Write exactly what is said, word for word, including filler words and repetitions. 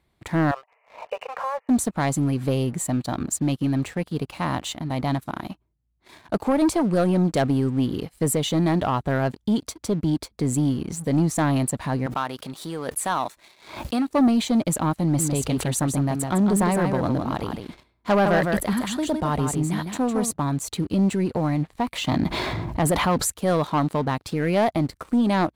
term, it can cause some surprisingly vague symptoms, making them tricky to catch and identify. According to William W. Lee, physician and author of Eat to Beat Disease, the new science of how your body can heal itself, inflammation is often mistaken, mistaken for something that's, that's undesirable, undesirable in the body. In the body. However, However, it's, it's actually, actually the body's, body's natural, natural response to injury or infection, as it helps kill harmful bacteria and clean out